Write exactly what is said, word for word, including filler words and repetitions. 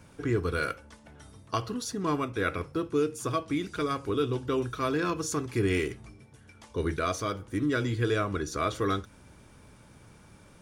පියවර අතුරු සීමාවන්ට යටත්ව පර්ත් සහ පීල් කලාපවල ලොක්ඩවුන් කාලය අවසන් කෙරේ. කොවිඩ් ආසාදිතින් යලි ඉහළ යාම නිසා ශ්‍රී ලංකාව